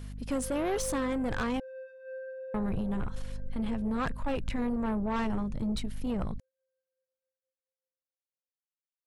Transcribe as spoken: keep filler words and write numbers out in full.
because they are a sign that I am farmer enough, and have not quite turned my wild into field.